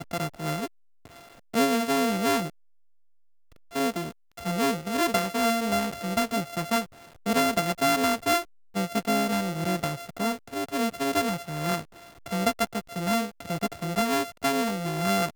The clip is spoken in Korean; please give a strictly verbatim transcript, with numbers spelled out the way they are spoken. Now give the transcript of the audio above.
있거든요. 이 인간에는 신비, 저는 늘 나사하는 감각이 있어서 이런 마지막에 이지도란 물을 마시고 천천히 챙겨 마셔야 정답 같았지만 그래도 건강한 습관이었네요.